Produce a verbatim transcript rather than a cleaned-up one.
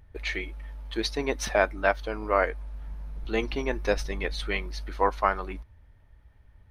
the tree, twisting its head left and right, blinking and testing its wings before finally